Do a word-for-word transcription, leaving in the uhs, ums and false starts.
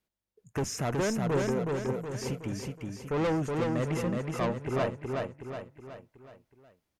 The southern, the southern border, border city, city follows, follows the Madison County line.